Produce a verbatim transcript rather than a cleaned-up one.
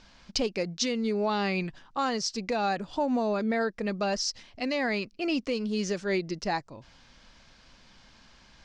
Take a genuine, honest-to-God Homo Americanibus, and there ain't anything he's afraid to tackle.